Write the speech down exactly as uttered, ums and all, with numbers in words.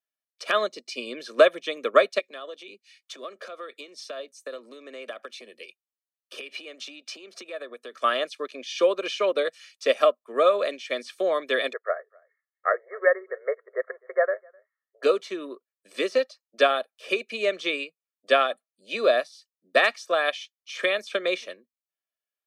Talented teams leveraging the right technology to uncover insights that illuminate opportunity. K P M G teams together with their clients, working shoulder to shoulder to help grow and transform their enterprise. Are you ready to make the difference together? Go to visit.kpmg.us backslash transformation